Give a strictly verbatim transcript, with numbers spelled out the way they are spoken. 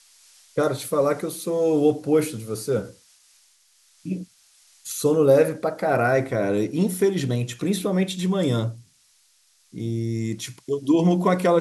Cara, te falar que eu sou o oposto de você. Sono leve pra caralho, cara. Infelizmente, principalmente de manhã. E, tipo, eu durmo com aquela